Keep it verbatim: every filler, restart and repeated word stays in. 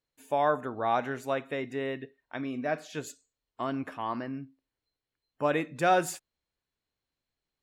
Favre to Rodgers like they did. I mean, that's just uncommon. But it does